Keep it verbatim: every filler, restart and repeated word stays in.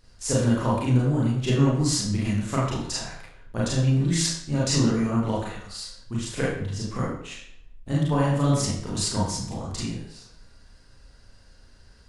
Seven o'clock in the morning, General Wilson began the frontal attack by turning loose the artillery on a blockhouse, which threatened his approach, and by advancing the Wisconsin Volunteers.